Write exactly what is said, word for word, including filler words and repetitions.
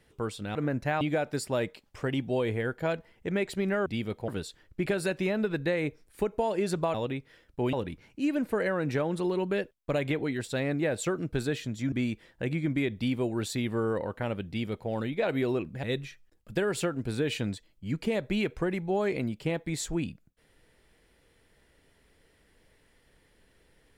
personality mentality. You got this like pretty boy haircut. It makes me nervous, diva Corvus, because at the end of the day, football is about quality, but quality. Even for Aaron Jones a little bit, but I get what you're saying. Yeah, certain positions you be like you can be a diva receiver or kind of a diva corner. You got to be a little edge. But there are certain positions you can't be a pretty boy and you can't be sweet.